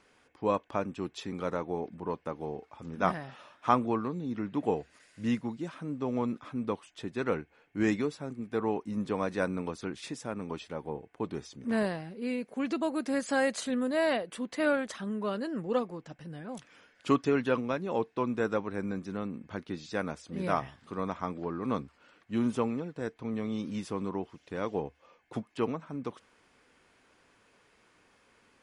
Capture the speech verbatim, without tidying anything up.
부합한 조치인가라고 물었다고 합니다. 네. 한국 언론은 이를 두고 미국이 한동훈 한덕수 체제를 외교 상대로 인정하지 않는 것을 시사하는 것이라고 보도했습니다. 네, 이 골드버그 대사의 질문에 조태열 장관은 뭐라고 답했나요? 조태열 장관이 어떤 대답을 했는지는 밝혀지지 않았습니다. 예. 그러나 한국 언론은 윤석열 대통령이 이 선으로 후퇴하고 국정원 한덕수